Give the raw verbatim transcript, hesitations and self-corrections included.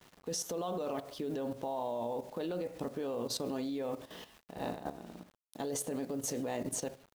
questo logo racchiude un po' quello che proprio sono io, eh, alle estreme conseguenze.